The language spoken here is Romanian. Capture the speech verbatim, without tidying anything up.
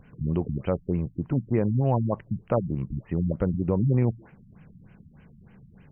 Mă duc în această instituție, nu am acceptat de impresiune pentru domeniu